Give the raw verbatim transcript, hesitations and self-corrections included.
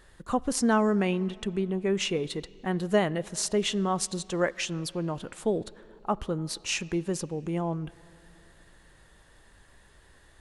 The coppice now remained to be negotiated, and then, if the station-master's directions were not at fault, uplands should be visible beyond.